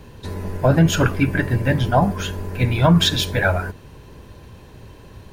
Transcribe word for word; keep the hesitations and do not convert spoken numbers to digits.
Poden sortir pretendents nous que ni hom s'esperava.